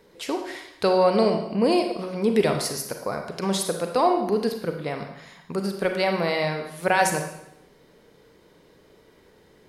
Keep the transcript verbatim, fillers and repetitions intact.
то ну, мы не беремся за такое, потому что потом будут проблемы. Будут проблемы в разных